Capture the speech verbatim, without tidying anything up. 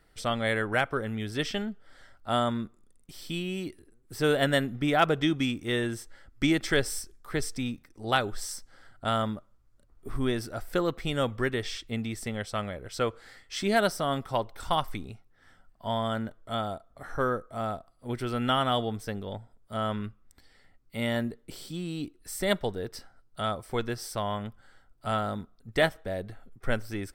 songwriter, rapper, and musician. Um, he so and then Beabadoobee is Beatrice Christie Laus, um, who is a Filipino-British indie singer-songwriter. So she had a song called Coffee on uh, her, uh, which was a non-album single, um, and he sampled it uh, for this song, um, Deathbed, parentheses,